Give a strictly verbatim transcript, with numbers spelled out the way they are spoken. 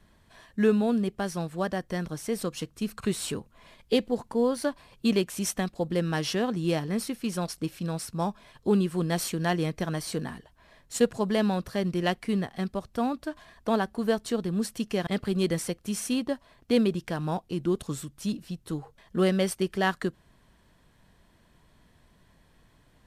Le monde n'est pas en voie d'atteindre ses objectifs cruciaux. Et pour cause, il existe un problème majeur lié à l'insuffisance des financements au niveau national et international. Ce problème entraîne des lacunes importantes dans la couverture des moustiquaires imprégnés d'insecticides, des médicaments et d'autres outils vitaux. L'O M S déclare que